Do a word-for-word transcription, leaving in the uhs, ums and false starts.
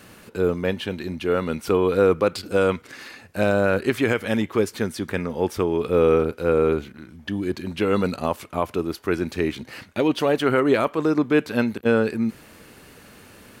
uh, mentioned in German. So, uh, but um, uh, if you have any questions, you can also uh, uh, do it in German af after this presentation. I will try to hurry up a little bit and uh, in